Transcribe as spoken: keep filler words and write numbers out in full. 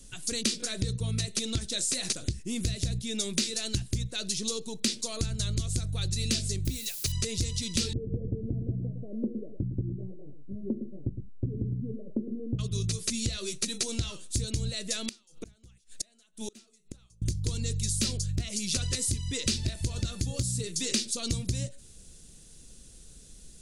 À frente pra ver como é que nós te acerta. Inveja que não vira na fita dos loucos que cola na nossa quadrilha sem pilha. Tem gente de olho na nossa família. Dudu fiel e tribunal, cê não leve a mal, pra nós é natural e tal. Conexão R J S P, é foda você ver, só não vê.